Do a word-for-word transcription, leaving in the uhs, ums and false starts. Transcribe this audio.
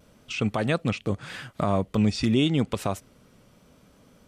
Совершенно понятно, что по населению, по составу